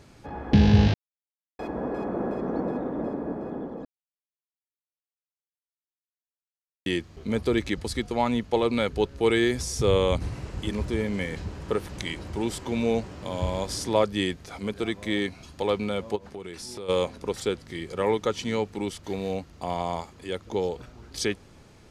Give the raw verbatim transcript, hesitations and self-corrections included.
Metodiky poskytování palebné podpory s jednotlivými prvky průzkumu, sladit metodiky palebné podpory s prostředky relokačního průzkumu a jako třetí